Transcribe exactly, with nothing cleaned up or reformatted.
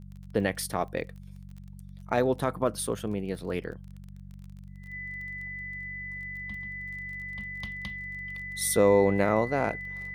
the next topic. I will talk about the social medias later. So now that